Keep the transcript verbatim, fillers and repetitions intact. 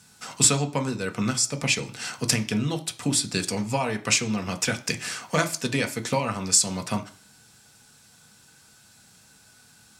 Och så hoppar man vidare på nästa person och tänker något positivt om varje person av de här trettio. Och efter det förklarar han det som att han